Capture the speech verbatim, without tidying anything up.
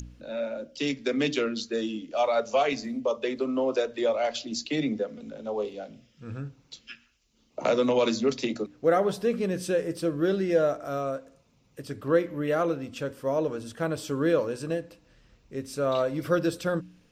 uh, take the measures they are advising, but they don't know that they are actually scaring them in, in a way. Yani. Mm-hmm. I don't know, what is your take on it? What I was thinking, it's a, it's a really, uh, uh, it's a great reality check for all of us. It's kind of surreal, isn't it? It's, uh, you've heard this term,